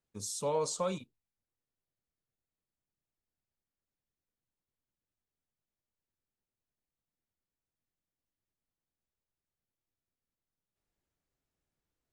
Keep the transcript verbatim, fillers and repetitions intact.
Só, só isso.